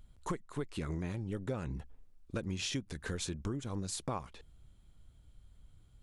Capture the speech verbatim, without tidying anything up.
Quick, quick, young man, your gun. Let me shoot the cursed brute on the spot.